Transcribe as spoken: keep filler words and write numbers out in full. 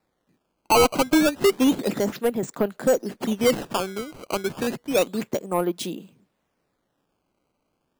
Our comprehensive risk assessment has concurred with previous findings on the safety of this technology.